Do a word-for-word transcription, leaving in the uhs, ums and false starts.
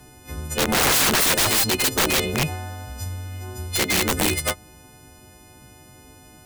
Terima kasih sudah sedikit bagian ini. Jadi lebih